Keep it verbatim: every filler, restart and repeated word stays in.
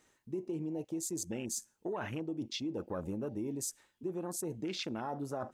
determina que esses bens, ou a renda obtida com a venda deles, deverão ser destinados a